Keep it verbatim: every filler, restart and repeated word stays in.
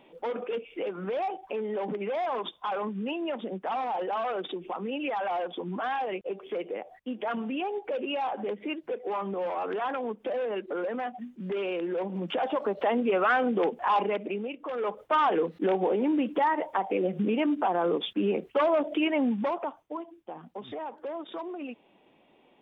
porque se ve en los videos a los niños sentados al lado de su familia, al lado de sus madres, etcétera. Y también quería decirte, cuando hablaron ustedes del problema de los muchachos que están llevando a reprimir con los palos, los voy a invitar a que les miren para los pies. Todos tienen botas puestas, o sea, todos son militares.